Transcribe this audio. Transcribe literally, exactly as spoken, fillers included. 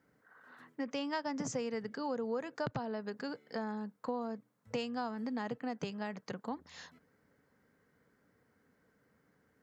இந்த தேங்காய் கஞ்சி செய்கிறதுக்கு ஒரு ஒரு கப் அளவுக்கு கோ தேங்காய் வந்து நறுக்கின தேங்காய் எடுத்திருக்கோம்.